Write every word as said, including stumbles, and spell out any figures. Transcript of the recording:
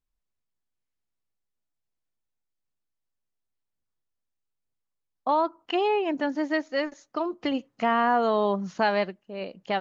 Ok, entonces es, es complicado saber qué, qué